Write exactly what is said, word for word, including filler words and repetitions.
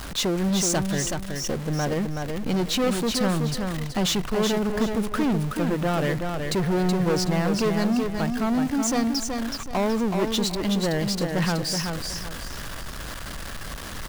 Children have suffered, suffered, said the mother, mother in a cheerful, in a cheerful tone, tone, as she poured as she out a cup of cream for her daughter, to whom to was now was given, given, by common by consent, consent, all the richest and rarest of the house.